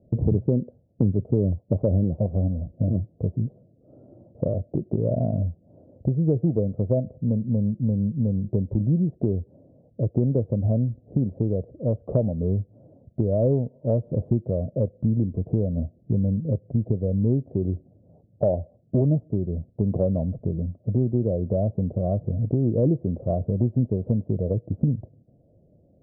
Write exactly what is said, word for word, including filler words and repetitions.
producent importerer og forhandler. Og forhandler, ja, ja, præcis. Så det, det er, det synes jeg er super interessant, men, men, men, men den politiske agenda, som han helt sikkert også kommer med, det er jo også at sikre, at bilimportørerne, jamen, at de kan være med til at understøtte den grønne omstilling. Og det er jo det, der er i deres interesse, og det er i alles interesse, og det synes jeg jo sådan set er rigtig fint.